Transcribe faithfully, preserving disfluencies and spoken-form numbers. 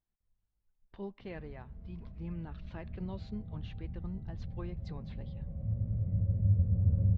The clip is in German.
Pulcheria dient demnach Zeitgenossen und späteren als Projektionsfläche.